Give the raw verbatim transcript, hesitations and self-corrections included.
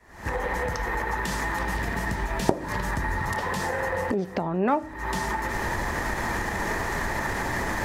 il tonno,